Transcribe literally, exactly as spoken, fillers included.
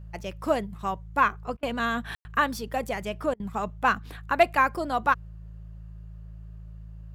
食一困互饱 ，OK 吗？暗时搁食一困互饱，啊要加困互饱。